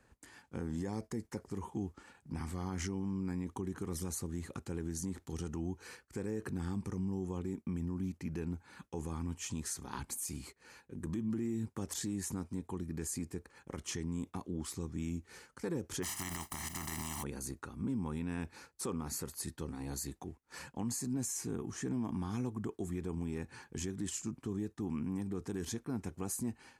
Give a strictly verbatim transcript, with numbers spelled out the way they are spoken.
Já teď tak trochu navážu na několik rozhlasových a televizních pořadů, které k nám promlouvali minulý týden o vánočních svátcích. K Biblii patří snad několik desítek rčení a úsloví, které přešly do každodenního jazyka. Mimo jiné, co na srdci, to na jazyku. On si dnes už jenom málo kdo uvědomuje, že když tu větu někdo tedy řekne, tak vlastně